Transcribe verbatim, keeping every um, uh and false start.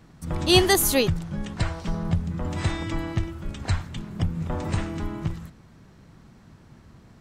In the street.